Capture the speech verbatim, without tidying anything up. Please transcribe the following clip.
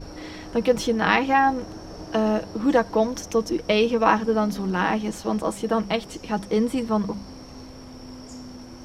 dan kun je nagaan uh, hoe dat komt tot je eigen waarde dan zo laag is. Want als je dan echt gaat inzien van